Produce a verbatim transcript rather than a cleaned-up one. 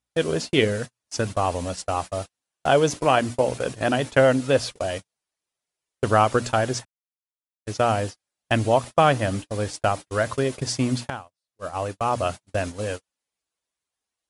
"It was here," said Baba Mustapha. "I was blindfolded, and I turned this way." The robber tied his, his eyes and walked by him till they stopped directly at Cassim's house, where Ali Baba then lived.